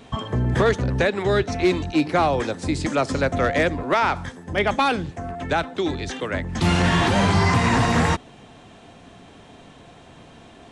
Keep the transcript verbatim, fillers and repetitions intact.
First, ten words in ikaw. Nagsisimula sa letter M. Raf. May kapal. That too is correct.